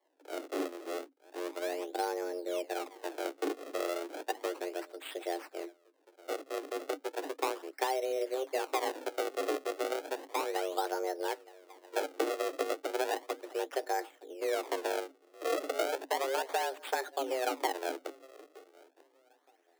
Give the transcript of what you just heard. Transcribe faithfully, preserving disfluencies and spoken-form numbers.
Moim zdaniem będzie jutro. Po trzydziestym. Kyrie Irving, Honda uważam jednak. W meczykach biło. Cztery mecze w trzech podbił.